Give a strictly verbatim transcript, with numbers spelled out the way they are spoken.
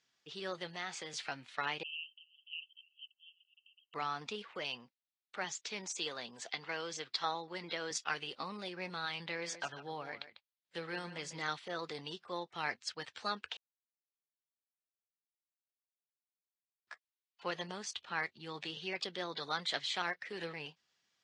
Heal the masses from Friday. Bronte Wing. Pressed tin ceilings and rows of tall windows are the only reminders of a ward. The room is now filled in equal parts with plump. For the most part you'll be here to build a lunch of charcuterie.